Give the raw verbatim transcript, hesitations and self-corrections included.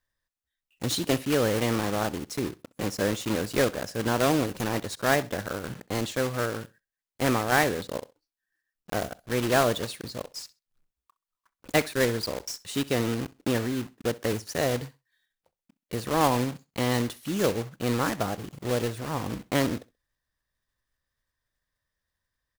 And she can feel it in my body too. And so she knows yoga. So not only can I describe to her and show her M R I results, uh, radiologist results, X-ray results, she can, you know, read what they've said is wrong and feel in my body what is wrong. And